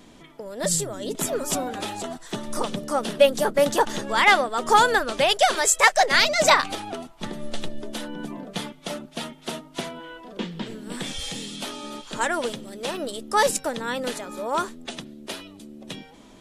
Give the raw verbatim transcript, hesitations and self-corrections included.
お主はいつもそうなのじゃ。こむこむ勉強勉強、わらわは公務も勉強もしたくないのじゃ。ハロウィンは年にいっかいしかないのじゃぞ。